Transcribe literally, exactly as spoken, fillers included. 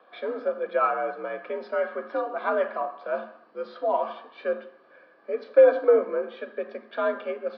that the gyro is making. So if we tilt the helicopter, the swash should, its first movement should be to try and keep the